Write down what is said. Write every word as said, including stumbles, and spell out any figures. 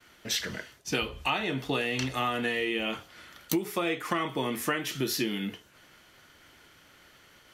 instrument. So I am playing on a uh, Buffet Crampon French bassoon.